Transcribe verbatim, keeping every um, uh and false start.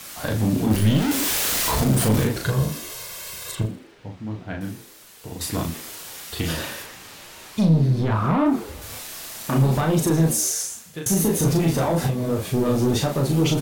Album und wie kommt von Edgar zu auch mal einem Russland-Thema? Ja, wobei ich das jetzt, das ist jetzt natürlich der Aufhänger dafür. Also ich habe als Überschrift